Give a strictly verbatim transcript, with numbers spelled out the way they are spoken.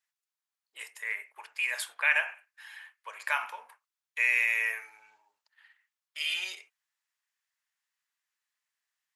este, curtida su cara por el campo. Eh, y